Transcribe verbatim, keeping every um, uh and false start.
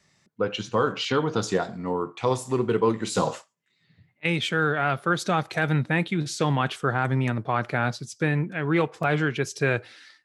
let you start. Share with us, Yatin, or tell us a little bit about yourself. Hey, sure. Uh, first off, Kevin, thank you so much for having me on the podcast. It's been a real pleasure just to